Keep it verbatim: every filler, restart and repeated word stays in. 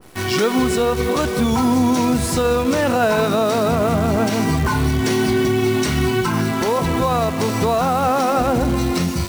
Je vous offre tous mes rêves. Pour toi, pour toi,